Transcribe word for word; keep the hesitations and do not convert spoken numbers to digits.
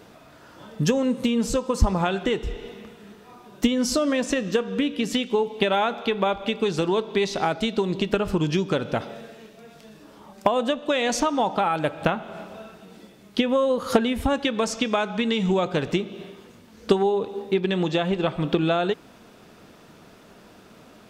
जो उन तीन सौ को संभालते थे। तीन सौ में से जब भी किसी को किरात के बाब की कोई ज़रूरत पेश आती तो उनकी तरफ रुजू करता, और जब कोई ऐसा मौका आ लगता कि वो खलीफा के बस की बात भी नहीं हुआ करती तो वो इब्ने मुजाहिद रहमतुल्लाह अलैह